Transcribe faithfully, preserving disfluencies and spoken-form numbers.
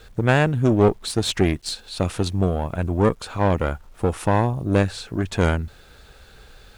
The man who walks the streets suffers more and works harder for far less return.